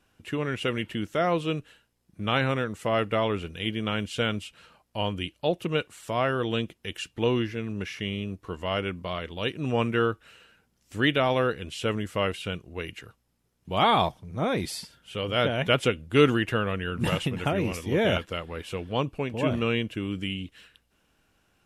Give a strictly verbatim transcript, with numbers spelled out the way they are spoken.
two hundred seventy-two thousand nine hundred five dollars and eighty-nine cents on the Ultimate Firelink Explosion Machine provided by Light and Wonder, three dollars and seventy-five cents wager. Wow, nice. So that okay. that's a good return on your investment nice, if you want to look yeah. at it that way. So one point two million dollars to the